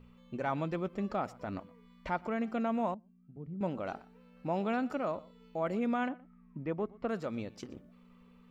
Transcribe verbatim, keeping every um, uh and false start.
ଗ୍ରାମଦେବତୀଙ୍କ ଆସ୍ଥାନ। ଠାକୁରାଣୀଙ୍କ ନାମ ବୁଢ଼ୀ ମଙ୍ଗଳା। ମଙ୍ଗଳାଙ୍କର ଅଢ଼େଇ ମାଣ ଦେବୋତ୍ତର ଜମି ଅଛି।